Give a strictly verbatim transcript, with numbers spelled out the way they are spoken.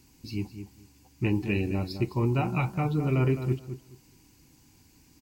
mentre la seconda a causa della retrocessione.